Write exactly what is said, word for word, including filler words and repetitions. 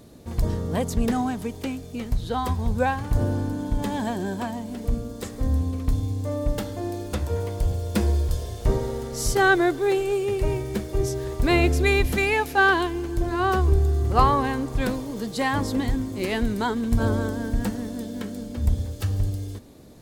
Lets me know everything is alright. Summer breeze makes me feel fine, oh, blowing through the jasmine in my mind.